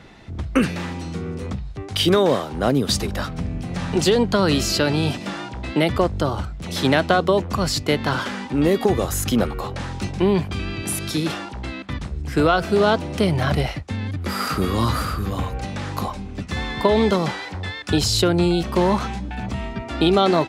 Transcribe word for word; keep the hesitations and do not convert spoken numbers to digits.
昨日は何をしていた？純と一緒に猫と日向ぼっこしてた。猫が好きなのか？うん、好き。ふわふわってなる。ふわふわか。今度一緒に行こう。今の